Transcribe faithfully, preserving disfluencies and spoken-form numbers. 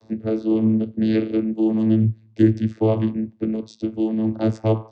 Personen mit mehreren Wohnungen gilt die vorwiegend benutzte Wohnung als Hauptwohnung